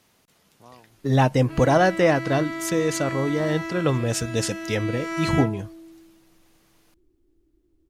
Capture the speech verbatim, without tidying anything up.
La temporada teatral se desarrolla entre los meses de septiembre y junio.